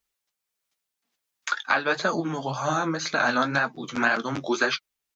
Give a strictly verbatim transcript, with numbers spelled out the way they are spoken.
البته اون موقع‌ها هم مثل الان نبود، مردم گذشت